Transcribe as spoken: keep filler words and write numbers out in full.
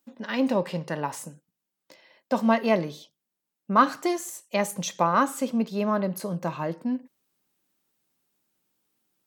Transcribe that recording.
guten Eindruck hinterlassen. Doch mal ehrlich, macht es ersten Spaß, sich mit jemandem zu unterhalten,